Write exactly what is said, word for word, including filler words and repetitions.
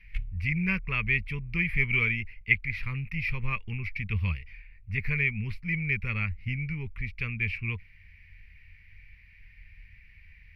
জিন্নাহ ক্লাবে চোদ্দই ফেব্রুয়ারি একটি শান্তি সভা অনুষ্ঠিত হয়, যেখানে মুসলিম নেতারা হিন্দু ও খ্রিস্টানদের সুরক্ষা